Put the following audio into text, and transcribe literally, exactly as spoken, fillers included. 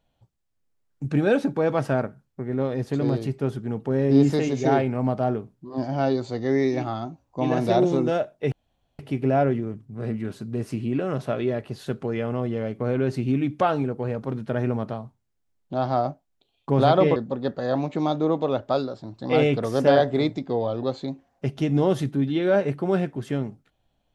Primero se puede pasar, porque lo- eso es lo más Sí, chistoso, que uno puede sí, sí, irse sí, y, ay, sí. no matarlo. Ajá, yo sé que vi, Y, ajá, y como la en Dark Souls. segunda es que, claro, yo, pues, yo de sigilo no sabía que eso se podía uno llegar y cogerlo de sigilo y ¡pam! Y lo cogía por detrás y lo mataba. Ajá. Cosa Claro, que, porque, porque pega mucho más duro por la espalda, si no estoy mal. Creo que pega exacto, crítico o algo así. es que no, si tú llegas, es como ejecución.